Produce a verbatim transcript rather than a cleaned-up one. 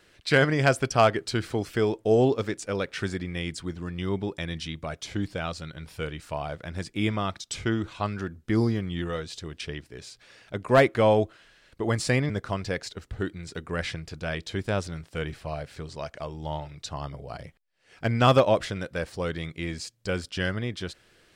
Germany has the target to fulfill all of its electricity needs with renewable energy by two thousand thirty-five and has earmarked two hundred billion euros to achieve this. A great goal, but when seen in the context of Putin's aggression today, two thousand thirty-five feels like a long time away. Another option that they're floating is, does Germany just